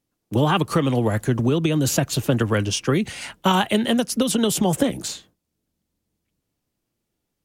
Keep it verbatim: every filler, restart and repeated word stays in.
will have a criminal record, will be on the sex offender registry, uh, and, and that's those are no small things.